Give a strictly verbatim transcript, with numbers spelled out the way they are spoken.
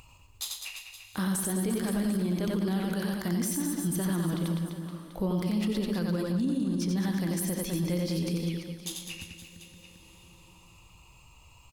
Ahasande kabani nyenda bunaruga hakanisa nzaha muriro konka enjura ekagwa nyingi n'ahakanisa tindagireyo.